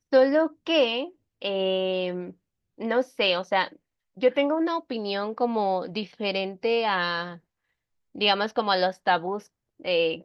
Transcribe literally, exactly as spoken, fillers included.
Solo que, em, no sé, o sea, yo tengo una opinión como diferente a, digamos, como a los tabús